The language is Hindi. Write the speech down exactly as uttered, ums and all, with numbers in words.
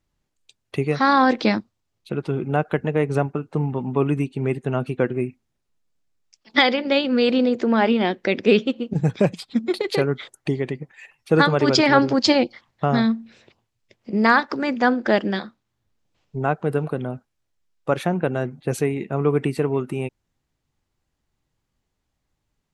ठीक है। हाँ, और क्या। चलो, तो नाक कटने का एग्जांपल तुम ब- बोली दी कि मेरी तो नाक ही कट गई। अरे नहीं, मेरी नहीं, तुम्हारी नाक कट गई। चलो, ठीक है ठीक है। चलो, हम तुम्हारी बारी पूछे हम तुम्हारी बारी। पूछे। हाँ। हाँ। नाक में दम करना। नाक में दम करना, परेशान करना, जैसे ही हम लोग की टीचर बोलती हैं।